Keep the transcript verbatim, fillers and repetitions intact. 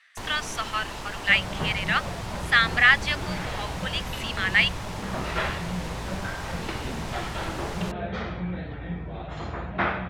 र सहरहरूलाई घेरेर साम्राज्यको भौगोलिक सीमालाई